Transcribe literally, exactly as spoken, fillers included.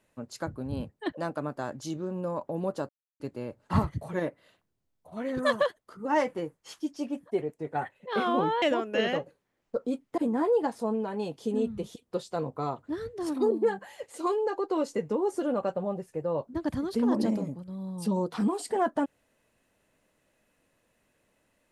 近くになんかまた自分のおもちゃ出て、あ、これこれは加えて引きちぎってるっていうか、絵可を愛いの持ってるね。と、一体何がそんなに気うに入ってん。ヒットしたのか、なんだそんなろそんなことをしてどうするのかと思うんですけど、う。なんか楽しでくなもっちゃったのね、かな。そう楽しくなった